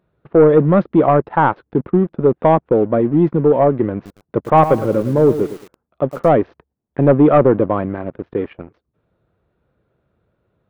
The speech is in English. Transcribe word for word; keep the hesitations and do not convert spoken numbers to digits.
For it must be our task to prove to the thoughtful by reasonable arguments the prophethood of Moses, of Christ, and of the other divine manifestations.